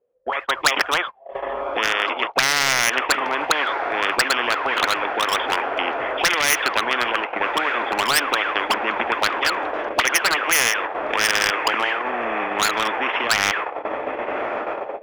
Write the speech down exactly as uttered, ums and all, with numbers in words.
West, west, west, west. Eh, y está en estos momentos eh, dándole la cuerda al doctor Rosansky. Ya lo ha hecho también en la legislatura en su momento, hace algún tiempito Sebastián, para que eso no quede, eh, bueno, hay un, una noticia